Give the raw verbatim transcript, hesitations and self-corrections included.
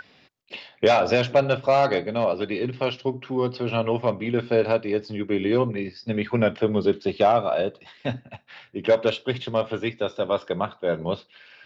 Ja, sehr spannende Frage. Genau, also die Infrastruktur zwischen Hannover und Bielefeld hatte jetzt ein Jubiläum, die ist nämlich hundertfünfundsiebzig Jahre alt. Ich glaube, das spricht schon mal für sich, dass da was gemacht werden muss.